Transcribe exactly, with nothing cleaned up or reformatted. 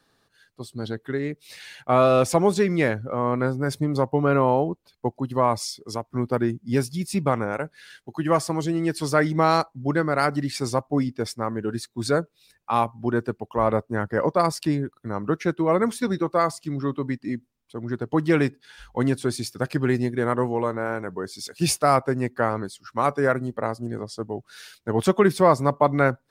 To jsme řekli. Samozřejmě nesmím zapomenout, pokud vás zapnu tady jezdící banner, pokud vás samozřejmě něco zajímá, budeme rádi, když se zapojíte s námi do diskuze a budete pokládat nějaké otázky k nám do chatu, ale nemusí to být otázky, můžou to být i, se můžete podělit o něco, jestli jste taky byli někde na dovolené, nebo jestli se chystáte někam, jestli už máte jarní prázdniny za sebou, nebo cokoliv, co vás napadne,